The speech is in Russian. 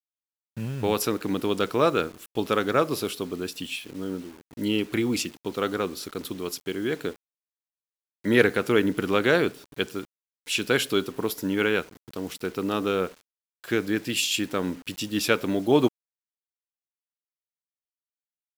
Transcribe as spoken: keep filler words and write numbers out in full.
Mm. По оценкам этого доклада, в полтора градуса, чтобы достичь, ну, не превысить полтора градуса к концу двадцать первого века, меры, которые они предлагают, это считай, что это просто невероятно, потому что это надо к две тысячи пятидесятому году